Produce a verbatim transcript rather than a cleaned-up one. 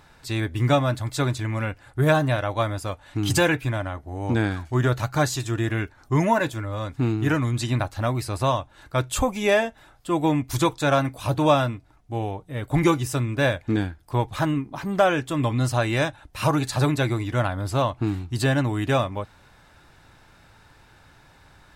제 민감한 정치적인 질문을 왜 하냐라고 하면서 음. 기자를 비난하고 네. 오히려 다카시 주리를 응원해주는 음. 이런 움직임이 나타나고 있어서 그러니까 초기에 조금 부적절한 과도한 뭐 예, 공격이 있었는데 네. 그 한 한 달 좀 넘는 사이에 바로 이게 자정작용이 일어나면서 음. 이제는 오히려 뭐